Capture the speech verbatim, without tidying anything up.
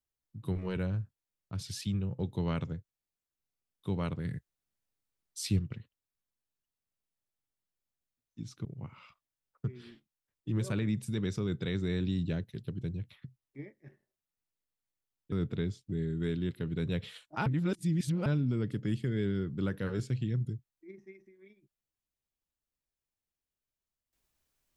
como era asesino o cobarde. Cobarde siempre. Y es como, wow. Sí. Y me sale edits de beso de tres de él y Jack, el Capitán Jack. ¿Qué? De tres de, de él y el Capitán Jack. Ah, mi sí visual de lo que te dije de, de la cabeza gigante. Sí, sí, sí, vi.